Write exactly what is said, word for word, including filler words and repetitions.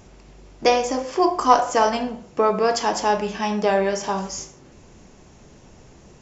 There IS A Food Court Selling Bubur Cha Cha behind Dario's House